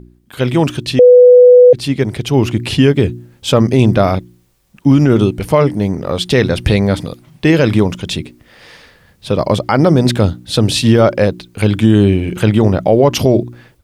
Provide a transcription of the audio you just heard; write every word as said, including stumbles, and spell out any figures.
religionskritik kritik af den katolske kirke som en, der udnyttede befolkningen og stjal deres penge og sådan noget. Det er religionskritik. Så der er også andre mennesker, som siger, at religi- religion er overtro,